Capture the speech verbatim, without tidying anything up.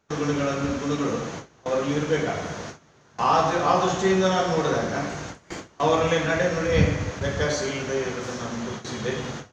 ಗುಣಗಳನ್ನು ಗುಣಗಳು ಅವರಲ್ಲಿ ಇರಬೇಕಾಗ್ತದೆ. ಆ ಆ ದೃಷ್ಟಿಯಿಂದ ನಾನು ನೋಡಿದಾಗ ಅವರಲ್ಲಿ ನಡೆ ನುಡಿ ವ್ಯತ್ಯಾಸ ಇಲ್ಲದೆ ಇರೋದನ್ನು ನಾನು ಗುರುತಿಸಿದ್ದೆ.